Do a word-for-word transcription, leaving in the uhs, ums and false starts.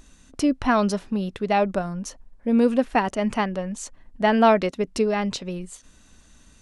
two pounds of meat without bones. Remove the fat and tendons, then lard it with two anchovies.